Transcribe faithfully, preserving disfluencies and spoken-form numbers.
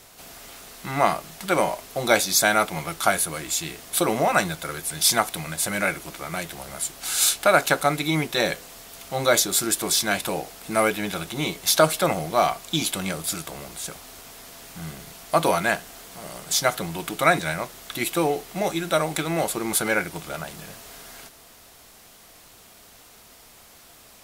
まあ例えば恩返ししたいなと思ったら返せばいいし、それ思わないんだったら別にしなくてもね、責められることはないと思います。ただ客観的に見て恩返しをする人をしない人を並べてみたときに、した人の方がいい人には映ると思うんですよ。うん、あとはね、うん、しなくてもどうってことないんじゃないのっていう人もいるだろうけども、それも責められることではないんでね。